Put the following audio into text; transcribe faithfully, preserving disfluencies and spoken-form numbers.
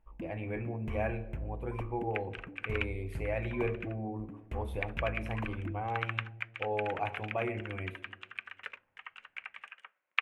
a nivel mundial, un otro equipo, eh, sea Liverpool, o sea un Paris Saint-Germain, o hasta un Bayern Múnich.